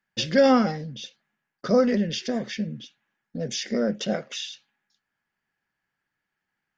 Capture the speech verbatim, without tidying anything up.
Drawings, coded instructions, and obscure text.